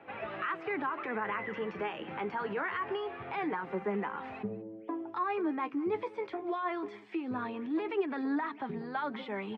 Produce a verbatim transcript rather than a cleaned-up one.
Ask your doctor about Accutane today and tell your acne enough is enough. I'm a magnificent wild feline living in the lap of luxury.